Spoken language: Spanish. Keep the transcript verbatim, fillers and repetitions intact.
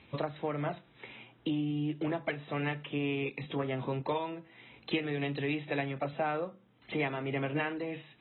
otras formas. Y una persona que estuvo allá en Hong Kong, quien me dio una entrevista el año pasado, se llama Miriam Hernández,